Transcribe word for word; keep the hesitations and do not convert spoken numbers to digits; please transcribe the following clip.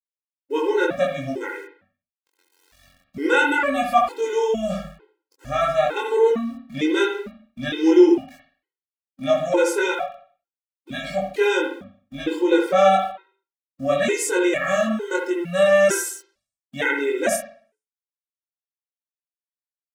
وهنا انتبهوا معي. ما معنى فاقتلوه؟ هذا أمر لمن؟ للملوك، للرؤساء، للحكام، للخلفاء، وليس لعامة الناس. يعني لست